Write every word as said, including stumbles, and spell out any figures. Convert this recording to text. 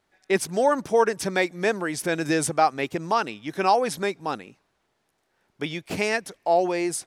It's more important to make memories than it is about making money. You can always make money, but you can't always